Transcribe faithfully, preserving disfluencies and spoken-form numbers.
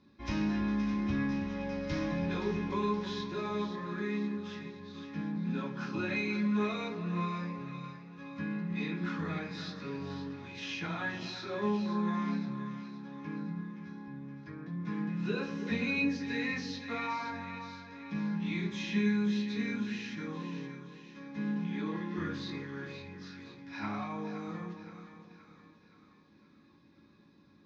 No bookstore preachings, no claim of mine. In Christ alone we shine so bright. The things despised you choose to show. Your mercy reigns, your power.